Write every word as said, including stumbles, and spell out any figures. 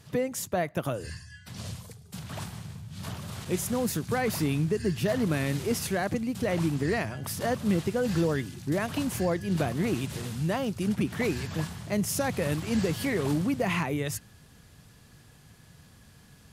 Pink Spectacle. It's no surprising that the Jellyman is rapidly climbing the ranks at Mythical Glory, ranking fourth in ban rate, ninth in pick rate, and second in the hero with the highest